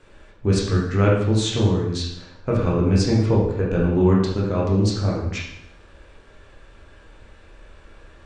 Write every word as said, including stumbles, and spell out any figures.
whispered dreadful stories of how the missing folk had been lured to the goblins' cottage.